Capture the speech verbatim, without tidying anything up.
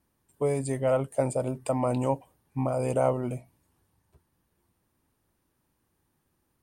Puede llegar a alcanzar el tamaño maderable.